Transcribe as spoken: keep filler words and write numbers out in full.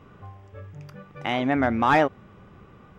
And remember, my